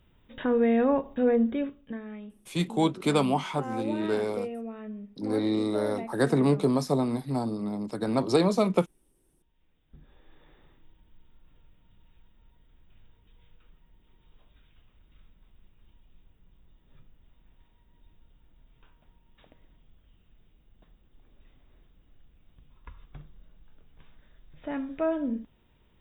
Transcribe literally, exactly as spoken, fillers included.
twelve twenty-nine في كود كده موحد لل... day one للحاجات اللي ممكن مثلا ان احنا نتجنب، زي مثلا التف... sample